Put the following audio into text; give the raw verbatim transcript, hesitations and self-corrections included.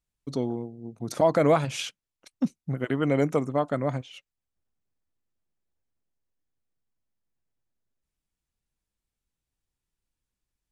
وط- ودفاعه كان وحش. غريب ان الانتر دفاعه كان وحش.